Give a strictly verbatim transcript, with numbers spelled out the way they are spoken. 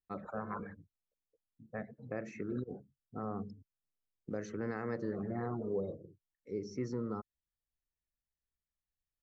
بصراحة برشلونة. اه برشلونة عملت اللي عليها والسيزون.